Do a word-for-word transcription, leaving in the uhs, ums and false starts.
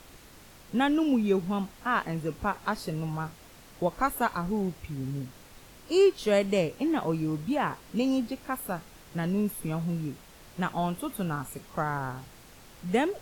Na no mu yehwam a enzepa ahye no ma wakasa ahuru pii mu. Ichre de ina oye obi a nenyi kasa na no nsua ho ye na ontoto na ase kra. Dem